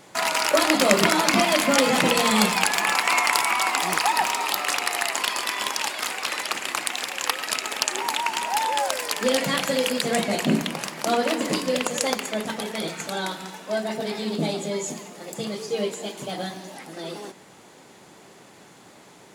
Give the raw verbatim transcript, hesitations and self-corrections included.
오늘부터 평택 거리 같으면 you look absolutely terrific. Well, we're going to keep you in suspense for a couple of minutes while our world record adjudicators and the team of stewards get together and they